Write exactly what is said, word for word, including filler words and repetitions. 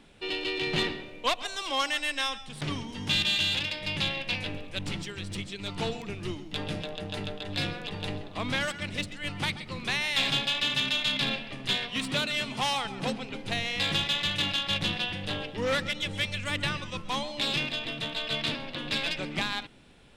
Up in the morning and out to school. The teacher is teaching the golden rule. American history and practical math. You study them hard and hoping to pass. Working your fingers right down to the bone.